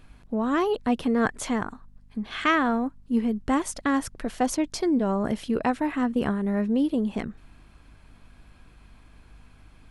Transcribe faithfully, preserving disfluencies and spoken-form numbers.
Why, I cannot tell, and how, you had best ask Professor Tyndall if you ever have the honor of meeting him.